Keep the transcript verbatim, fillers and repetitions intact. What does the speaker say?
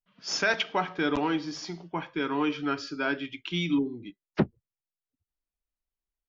Sete quarteirões e cinco quarteirões na cidade de Keelung